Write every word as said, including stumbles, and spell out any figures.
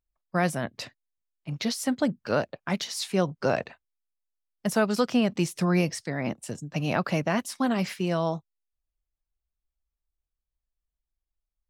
present, and just simply good. I just feel good. And so I was looking at these three experiences and thinking, okay, that's when I feel